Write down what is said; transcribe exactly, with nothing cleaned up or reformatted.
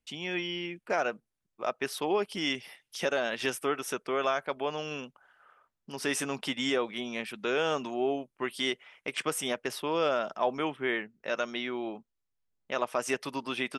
Tinha e, cara, a pessoa que, que era gestor do setor lá acabou não, não sei se não queria alguém ajudando ou porque é que, tipo assim, a pessoa, ao meu ver, era meio, ela fazia tudo do jeito